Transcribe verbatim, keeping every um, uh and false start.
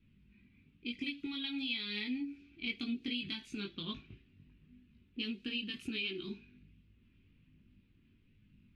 I-click mo lang yan, itong three dots na to. Yung three dots na yan, oh.